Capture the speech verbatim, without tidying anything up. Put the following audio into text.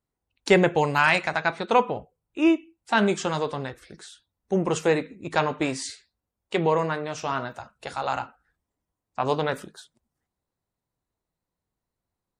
και με πονάει κατά κάποιο τρόπο, ή θα ανοίξω να δω το Netflix που μου προσφέρει ικανοποίηση και μπορώ να νιώσω άνετα και χαλαρά? Θα δω το Netflix.